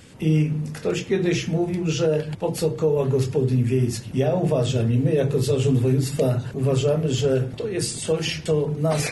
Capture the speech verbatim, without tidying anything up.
I ktoś kiedyś mówił, że po co koła gospodyń wiejskich. Ja uważam i my jako zarząd województwa uważamy, że to jest coś, co nas